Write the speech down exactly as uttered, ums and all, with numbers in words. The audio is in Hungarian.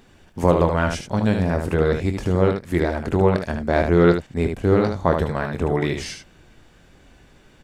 Vallomás anyanyelvről, hitről, világról, emberről, népről, hagyományról is.